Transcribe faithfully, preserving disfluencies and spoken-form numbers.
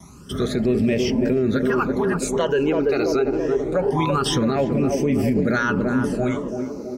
Os torcedores mexicanos, aquela coisa de cidadania muito interessante, o próprio hino nacional, como foi vibrado, como foi